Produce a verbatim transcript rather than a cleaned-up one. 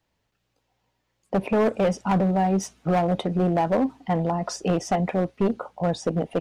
The floor is otherwise relatively level and lacks a central peak or significant